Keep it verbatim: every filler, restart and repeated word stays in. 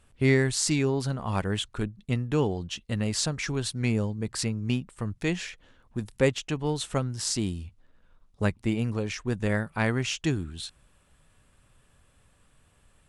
Here seals and otters could indulge in a sumptuous meal, mixing meat from fish with vegetables from the sea, like the English with their Irish stews.